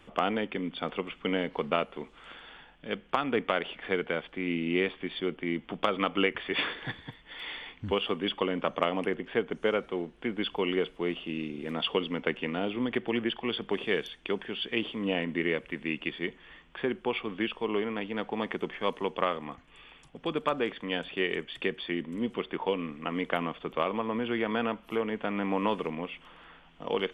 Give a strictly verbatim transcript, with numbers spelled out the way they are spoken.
πάνε και με τους ανθρώπους που είναι κοντά του. Ε, πάντα υπάρχει, ξέρετε, αυτή η αίσθηση ότι που πας να μπλέξεις. Πόσο δύσκολα είναι τα πράγματα, γιατί ξέρετε, πέρα το, της δυσκολίας που έχει η ενασχόληση με τα κοινά, ζούμε και πολύ δύσκολες εποχές. Και όποιος έχει μια εμπειρία από τη διοίκηση, ξέρει πόσο δύσκολο είναι να γίνει ακόμα και το πιο απλό πράγμα. Οπότε πάντα έχεις μια σκέψη, μήπως τυχόν να μην κάνω αυτό το άλμα. Νομίζω για μένα πλέον ήταν μονόδρομος όλη αυτή